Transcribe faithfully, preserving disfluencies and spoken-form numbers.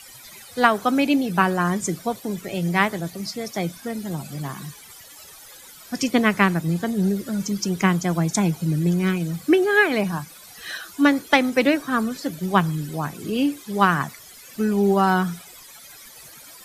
เราก็ไม่ได้มีบาลานซ์หรือควบคุมตัวเองได้แต่เราต้องเชื่อใจเพื่อนตลอดเวลาพอจินตนาการแบบนี้ก็นึกเออจริงๆการจะไว้ใจคนมันไม่ง่ายนะไม่ง่ายเลยค่ะมันเต็มไปด้วยความรู้สึกหวั่นไหวหวาดกลัว